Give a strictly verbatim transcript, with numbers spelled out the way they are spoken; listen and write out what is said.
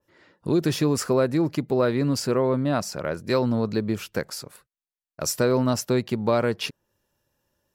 Вытащил из холодилки половину сырого мяса, разделанного для бифштексов. Оставил на стойке бара ч...